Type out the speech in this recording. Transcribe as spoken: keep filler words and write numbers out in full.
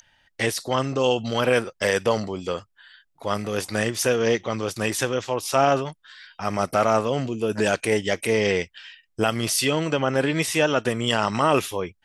Es cuando muere eh, Dumbledore. Cuando Snape se ve, cuando Snape se ve forzado a matar a Dumbledore de aquella que la misión de manera inicial la tenía Malfoy,